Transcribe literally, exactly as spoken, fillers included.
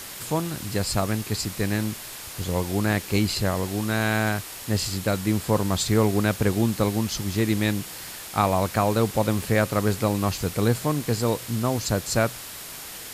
Ja saben que si tenen pues, alguna queixa, alguna necessitat d'informació, alguna pregunta, algun suggeriment a l'alcalde ho poden fer a través del nostre telèfon, que és el nou set set